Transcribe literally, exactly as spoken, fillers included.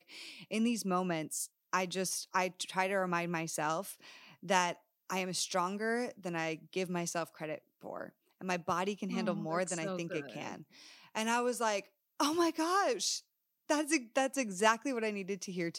in these moments, I just, I try to remind myself that I am stronger than I give myself credit for. And my body can handle oh, more than so I think good. It can. And I was like, oh my gosh, that's that's exactly what I needed to hear